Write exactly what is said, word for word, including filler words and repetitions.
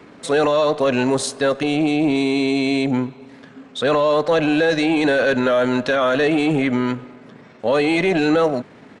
صراط المستقيم صراط الذين أنعمت عليهم غير المغضوب